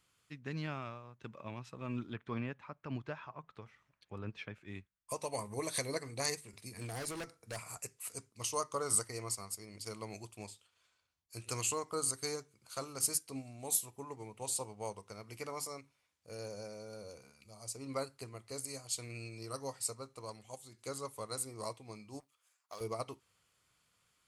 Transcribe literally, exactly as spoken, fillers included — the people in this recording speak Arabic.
الدنيا تبقى مثلا الالكترونيات حتى متاحة اكتر، ولا انت شايف ايه؟ اه طبعا، بقول لك خلي بالك ان ده هيفرق كتير. انا عايز اقول لك ده حق- مشروع القريه الذكيه مثلا على سبيل المثال اللي هو موجود في مصر. انت مشروع القريه الذكيه خلى سيستم مصر كله بقى متوصل ببعضه. كان قبل كده مثلا آه، على سبيل البنك المركزي عشان يراجعوا حسابات تبع محافظة كذا فلازم يبعتوا مندوب او يبعتوا